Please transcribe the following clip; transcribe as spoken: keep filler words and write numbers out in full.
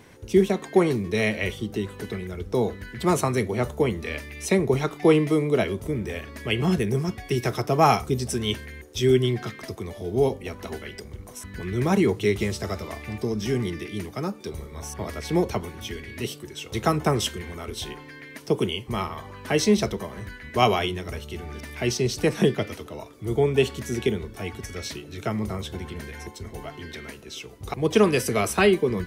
きゅうひゃくコインで引いていくことになるといちまんさんぜんごひゃくコインでせんごひゃくコイン分ぐらい浮くんで、まあ、今まで沼っていた方は確実にじゅうにん獲得の方をやった方がいいと思います。もう沼りを経験した方は本当じゅうにんでいいのかなって思います。まあ、私も多分じゅうにんで引くでしょう。時間短縮にもなるし、特にまあ配信者とかはねわーわー言いながら弾けるんで、配信してない方とかは無言で弾き続けるの退屈だし時間も短縮できるんで、そっちの方がいいんじゃないでしょうか。もちろんですが最後の